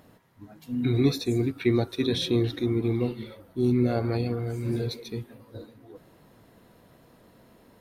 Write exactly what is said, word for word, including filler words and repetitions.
Minisitiri muri Primature ashinzwe imirimo y'Inama y'Abaminisitiri.